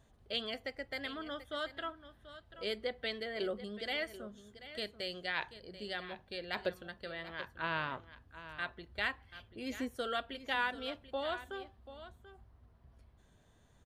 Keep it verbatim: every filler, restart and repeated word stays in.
En este que tenemos, este nosotros, que tenemos nosotros, es depende de los, depende ingresos, de los ingresos que tenga, que tenga digamos que las personas que vayan a, a, a, a aplicar. aplicar. Y si solo aplica si a, mi esposo, a mi esposo,